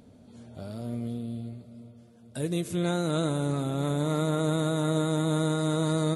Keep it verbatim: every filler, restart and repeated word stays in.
آمين. ألف لام